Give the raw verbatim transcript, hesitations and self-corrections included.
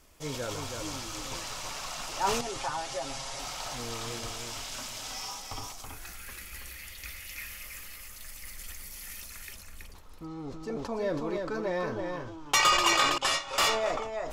양념 다 하잖아. 음. 음, 찜통에 물이 끓네.